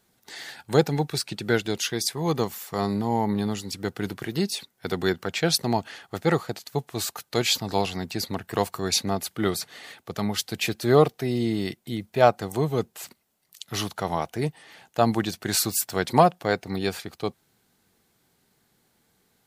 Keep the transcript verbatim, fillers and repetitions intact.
В этом выпуске тебя ждет шесть выводов, но мне нужно тебя предупредить, это будет по-честному. Во-первых, этот выпуск точно должен идти с маркировкой восемнадцать плюс, потому что четвертый и пятый вывод жутковатый. Там будет присутствовать мат, поэтому если кто-то